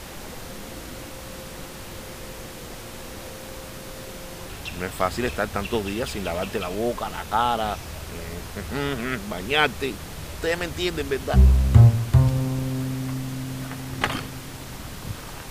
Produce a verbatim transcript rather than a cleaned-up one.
No es fácil estar tantos días sin lavarte la boca, la cara, bañarte. Ustedes me entienden, ¿verdad?